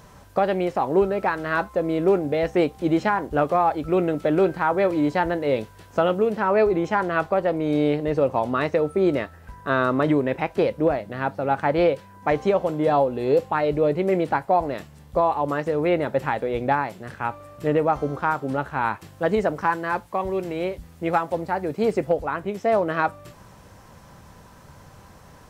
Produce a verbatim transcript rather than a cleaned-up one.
ก็จะมีสองรุ่นด้วยกันนะครับจะมีรุ่น Basic Edition แล้วก็อีกรุ่นหนึ่งเป็นรุ่น Travel Edition นั่นเองสำหรับรุ่น Travel Edition นะครับก็จะมีในส่วนของไม้เซลฟี่เนี่ยมาอยู่ในแพ็กเกจด้วยนะครับสำหรับใครที่ไปเที่ยวคนเดียวหรือไปโดยที่ไม่มีตากล้องเนี่ยก็เอาไม้เซลฟี่เนี่ยไปถ่ายตัวเองได้นะครับเรียกได้ว่าคุ้มค่าคุ้มราคาและที่สำคัญนะครับกล้องรุ่นนี้มีความคมชัดอยู่ที่สิบหกล้านพิกเซลนะครับ